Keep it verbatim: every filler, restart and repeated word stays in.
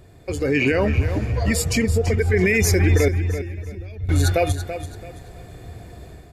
da região. Isso tira um pouco a dependência de Brasil, dos estados, estados, estados.